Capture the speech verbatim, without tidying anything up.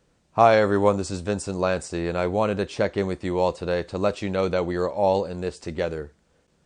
Hi everyone, this is Vincent Lancy, and I wanted to check in with you all today to let you know that we are all in this together.